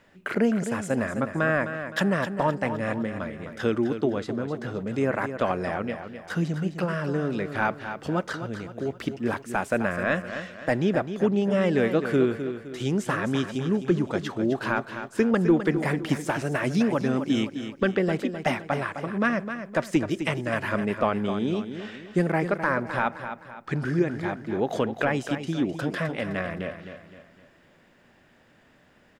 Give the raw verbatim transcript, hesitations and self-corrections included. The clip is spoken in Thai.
เคร่งศาสนามากๆขนาดตอนแต่งงานใหม่ๆเนี่ยเธอรู้ตัวใช่ไหมว่าเธอไม่ได้รักจอห์นแล้วเนี่ยเธอยังไม่กล้าเลิกเลยครับเพราะว่าเธอเนี่ยกลัวผิดหลักศาสนาแต่นี่แบบพูดง่ายๆเลยก็คือทิ้งสามีทิ้งลูกไปอยู่กับชู้ครับซึ่งมันดูเป็นการผิดศาสนายิ่งกว่าเดิมอีกมันเป็นอะไรที่แปลกประหลาดมากๆกับสิ่งที่แอนนาทำในตอนนี้อย่างไรก็ตามครับเพื่อนๆครับหรือว่าคนใกล้ชิดที่อยู่ข้างๆแอนนาเนี่ย